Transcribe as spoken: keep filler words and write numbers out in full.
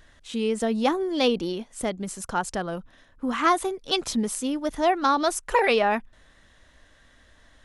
"She is a young lady," said Missus Costello, "who has an intimacy with her mamma's courier."